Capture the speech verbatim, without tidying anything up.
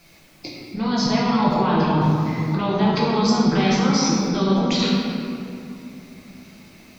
No estem en el quadre, però el deute de les empreses, doncs...